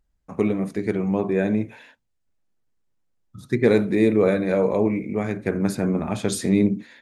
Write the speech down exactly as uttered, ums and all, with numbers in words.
كل ما افتكر الماضي يعني افتكر قد ايه الو- يعني او او الواحد كان مثلا من عشر سنين